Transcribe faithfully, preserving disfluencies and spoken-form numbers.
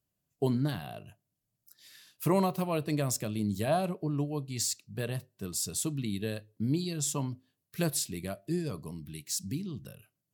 och när. Från att ha varit en ganska linjär och logisk berättelse så blir det mer som plötsliga ögonblicksbilder.